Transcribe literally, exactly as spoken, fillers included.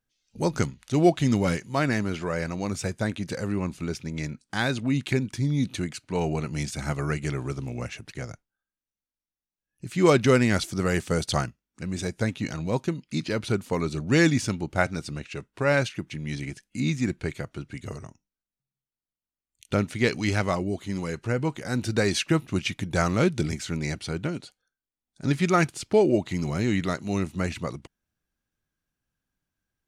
Welcome to Walking the Way. My name is Ray, and I want to say thank you to everyone for listening in as we continue to explore what it means to have a regular rhythm of worship together. If you are joining us for the very first time, let me say thank you and welcome. Each episode follows a really simple pattern. It's a mixture of prayer, scripture, and music. It's easy to pick up as we go along. Don't forget we have our Walking the Way prayer book and today's script, which you could download. The links are in the episode notes. And if you'd like to support Walking the Way, or you'd like more information about the